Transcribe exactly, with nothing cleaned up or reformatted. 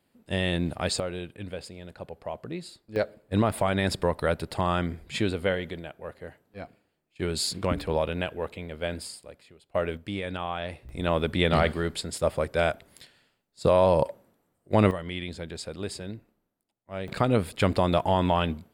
and I started investing in a couple properties. Yep. And my finance broker at the time, she was a very good networker. Yeah. She was going to a lot of networking events. Like she was part of B N I, you know, the B N I yeah. groups and stuff like that. So one of our meetings, I just said, listen, I kind of jumped on the online